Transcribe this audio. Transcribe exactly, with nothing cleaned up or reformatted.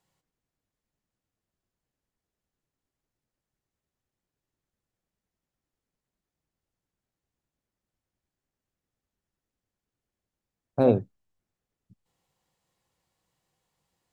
嘿，